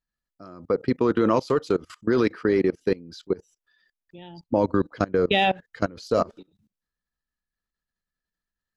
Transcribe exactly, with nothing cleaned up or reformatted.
Uh, but people are doing all sorts of really creative things with yeah. small group kind of yeah. kind of stuff.